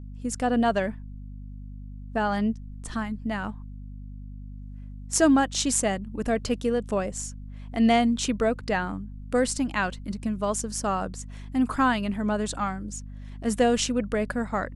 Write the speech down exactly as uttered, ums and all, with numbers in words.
He's got another Valentine now. So much she said with articulate voice, and then she broke down, bursting out into convulsive sobs and crying in her mother's arms, as though she would break her heart.